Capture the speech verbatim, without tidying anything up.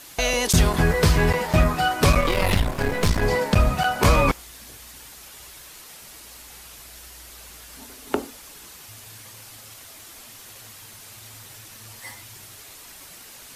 It's you. Yeah.